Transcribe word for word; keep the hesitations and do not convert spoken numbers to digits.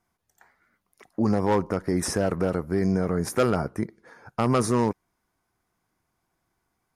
Una volta che i server vennero installati, Amazon